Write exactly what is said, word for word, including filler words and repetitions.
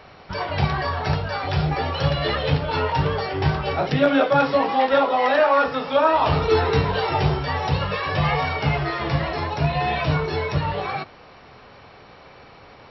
Ah, Guillaume, il n'y a pas un changement d'heure dans l'air là ce soir?